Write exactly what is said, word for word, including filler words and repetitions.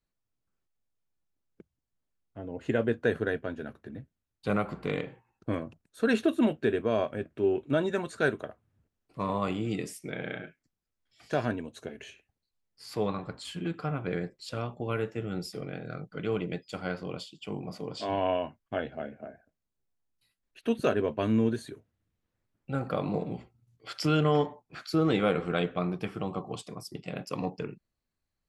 あの、平べったいフライパンじゃなくてね。じゃなくて、うん。それ一つ持ってれば、えっと、何にでも使えるから。ああ、いいですね。チャーハンにも使えるし。そう、なんか中華鍋めっちゃ憧れてるんですよね。なんか料理めっちゃ早そうだし、超うまそうだあし。あ、はいはいはい。一つあれば万能ですよ。なんかもう、普通の、普通のいわゆるフライパンでテフロン加工してますみたいなやつは持ってる。